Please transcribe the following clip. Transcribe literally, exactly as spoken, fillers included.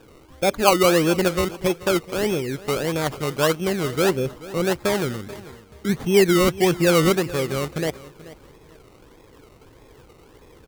That's why Yellow Ribbon events take place annually for Air National Guardsmen, reservists, and their family members. Each year, the Air Force Yellow Ribbon program connects